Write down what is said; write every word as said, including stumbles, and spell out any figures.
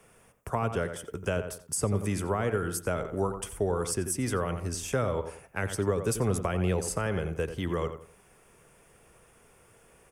project that some of these writers that worked for Sid Caesar on his show actually wrote. This one was by Neil Simon that he wrote.